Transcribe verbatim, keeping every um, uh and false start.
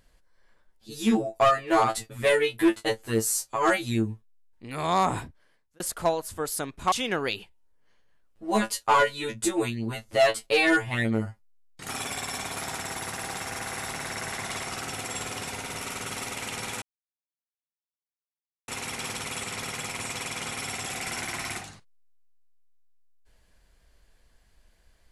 You are not very good at this, are you? Ah, this calls for some machinery. What are you doing with that air hammer?